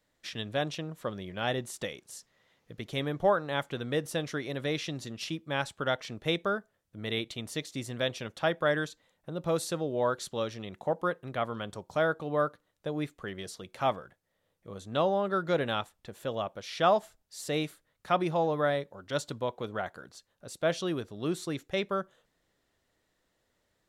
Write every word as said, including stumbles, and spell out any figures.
invention from the United States. It became important after the mid-century innovations in cheap mass-production paper, the mid eighteen sixties invention of typewriters, and the post-Civil War explosion in corporate and governmental clerical work that we've previously covered. It was no longer good enough to fill up a shelf, safe, cubbyhole array, or just a book with records, especially with loose-leaf paper,